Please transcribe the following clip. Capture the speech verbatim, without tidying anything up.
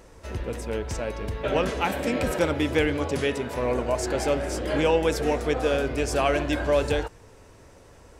That's very exciting. Well, I think it's going to be very motivating for all of us because we always work with uh, this R and D project.